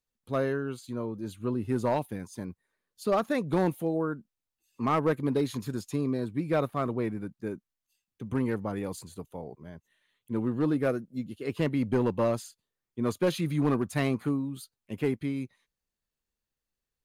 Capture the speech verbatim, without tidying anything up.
players, you know, is really his offense. And so I think going forward, my recommendation to this team is we got to find a way to, to to bring everybody else into the fold, man. You know, we really got to, it can't be Bill or bust, you know, especially if you want to retain Kuz and K P.